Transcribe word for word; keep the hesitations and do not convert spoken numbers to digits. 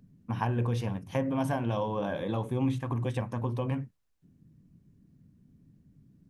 محل كشري يعني تحب مثلا لو لو في يوم مش تاكل كشري هتاكل طاجن؟